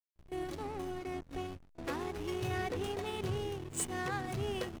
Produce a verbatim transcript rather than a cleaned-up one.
मोड़ पे आधी आधी मिली सारी